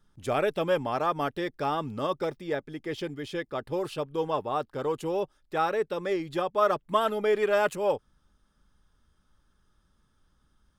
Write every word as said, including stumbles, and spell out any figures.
જ્યારે તમે મારા માટે કામ ન કરતી એપ્લિકેશન વિશે કઠોર શબ્દોમાં વાત કરો છો, ત્યારે તમે ઈજા પર અપમાન ઉમેરી રહ્યા છો.